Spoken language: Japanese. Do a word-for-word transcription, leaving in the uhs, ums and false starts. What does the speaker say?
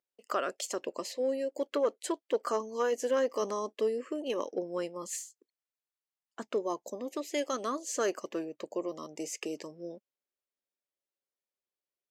から来たとかそういうことはちょっと考えづらいかなというふうには思います。あとはこの女性が何歳かというところなんですけれども、